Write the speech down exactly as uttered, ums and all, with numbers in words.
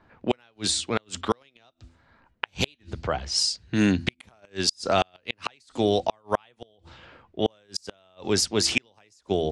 when I was when I was growing up, I hated the press hmm. because uh, in high school our rival was uh, was was Hilo High School,